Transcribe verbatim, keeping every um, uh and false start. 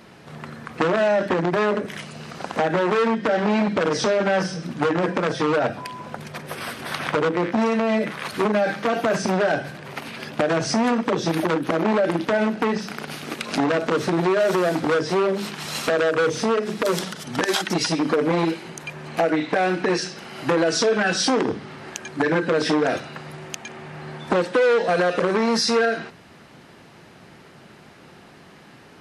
que va a atender a noventa mil personas de nuestra ciudad, pero que tiene una capacidad para ciento cincuenta mil habitantes y la posibilidad de ampliación para doscientos veinticinco mil habitantes de la zona sur de nuestra ciudad. Costó a la provincia